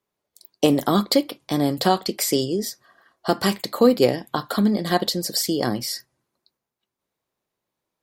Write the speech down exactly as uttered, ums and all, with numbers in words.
In Arctic and Antarctic seas, Harpacticoidea are common inhabitants of sea ice.